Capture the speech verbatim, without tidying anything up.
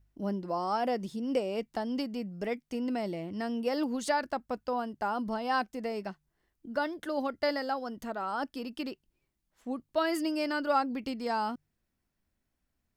ಒಂದ್ ವಾರದ್ ಹಿಂದೆ ತಂದಿದ್ದಿದ್ ಬ್ರೆಡ್ ತಿಂದ್ಮೇಲೆ ನಂಗೆಲ್ಲ್ ಹುಷಾರ್ ತಪ್ಪತ್ತೋ ಅಂತ ಭಯ ಆಗ್ತಿದೆ ಈಗ. ಗಂಟ್ಲು, ಹೊಟ್ಟೆಲೆಲ್ಲ ಒಂಥರ ಕಿರಿಕಿರಿ. ಫುಡ್ ಪಾಯ್ಸನಿಂಗ್ ಏನಾದ್ರೂ ಆಗ್ಬಿಟಿದ್ಯಾ?